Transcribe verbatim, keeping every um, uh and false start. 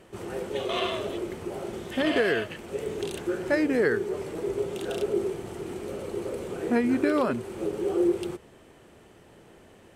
Hey there. Hey there. How you doing?